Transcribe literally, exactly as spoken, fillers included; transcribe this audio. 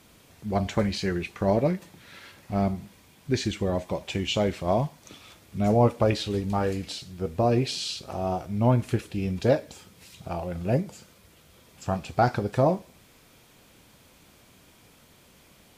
one twenty series Prado. Um, this is where I've got to so far. Now I've basically made the base uh, nine fifty in depth, uh, in length, front to back of the car.